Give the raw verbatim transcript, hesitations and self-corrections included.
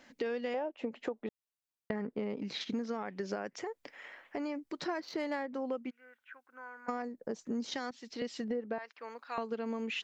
De öyle ya, çünkü çok güzel e, ilişkiniz vardı zaten. Hani bu tarz şeyler de olabilir. Çok normal. Nişan stresidir. Belki onu kaldıramamış.